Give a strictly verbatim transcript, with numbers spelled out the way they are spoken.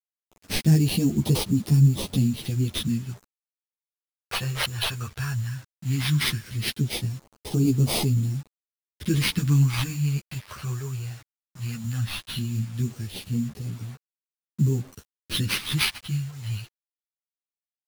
stali się uczestnikami szczęścia wiecznego. Przez naszego Pana, Jezusa Chrystusa, Twojego Syna, który z Tobą żyje i króluje w jedności Ducha Świętego, Bóg przez wszystkie wieki.